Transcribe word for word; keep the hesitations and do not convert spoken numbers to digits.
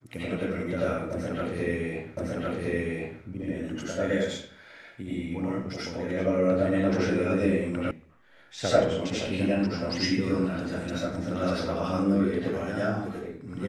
que no te permita concentrarte, concentrarte bien en tus tareas. Y bueno, pues podrías valorar también la posibilidad de, sabes, vamos aquí ya en un sitio donde las atención está concentrada, está trabajando y te para allá.